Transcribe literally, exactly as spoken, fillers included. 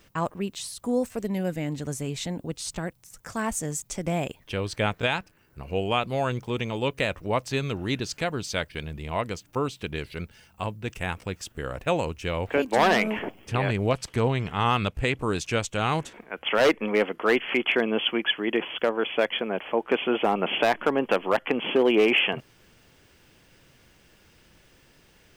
Outreach School for the New Evangelization, which starts classes today. Joe's got that and a whole lot more, including a look at what's in the Rediscover section in the August first edition of the Catholic Spirit. Hello, Joe. Good morning. Hey, Joe. Tell yeah. me what's going on. The paper is just out. That's right, and we have a great feature in this week's Rediscover section that focuses on the sacrament of reconciliation.